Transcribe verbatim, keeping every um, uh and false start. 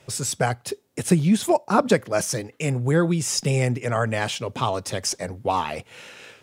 suspect it's a useful object lesson in where we stand in our national politics and why.